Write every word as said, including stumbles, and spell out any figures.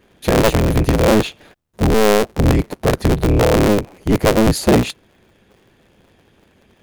Já em dois mil e vinte e dois, o, o Nick partiu de nono e acabou em sexto.